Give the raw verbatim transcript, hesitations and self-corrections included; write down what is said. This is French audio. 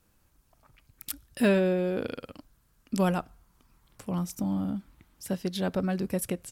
Euh, voilà. Pour l'instant, euh, ça fait déjà pas mal de casquettes.